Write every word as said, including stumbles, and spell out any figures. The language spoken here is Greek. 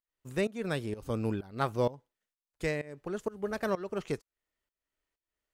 δεν γύρναγε η οθονούλα να δω και πολλές φορές μπορεί να κάνω ολόκληρο σκέτς.